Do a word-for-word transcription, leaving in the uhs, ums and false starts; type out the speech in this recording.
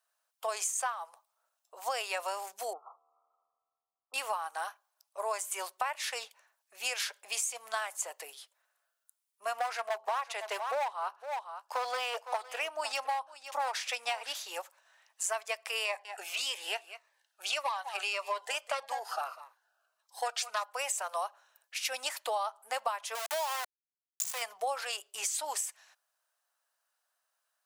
той сам виявив був. Івана, розділ перший, вірш вісімнадцятий. Ми можемо бачити Бога, коли отримуємо прощення гріхів завдяки вірі в Євангеліє води та духа. Хоч написано, що ніхто не бачив Бога, Син Божий Ісус